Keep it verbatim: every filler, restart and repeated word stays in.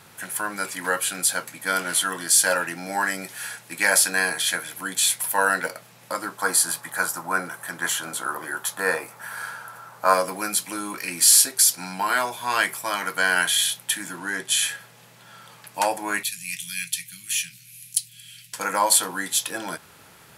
confirmed that the eruptions have begun as early as Saturday morning. The gas and ash have reached far into other places because of the wind conditions earlier today. Uh, the winds blew a six mile high cloud of ash to the ridge all the way to the Atlantic Ocean, but it also reached inland.